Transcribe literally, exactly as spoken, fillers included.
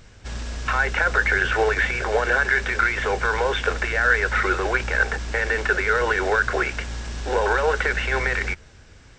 High temperatures will exceed one hundred degrees over most of the area through the weekend and into the early work week. Low relative humidity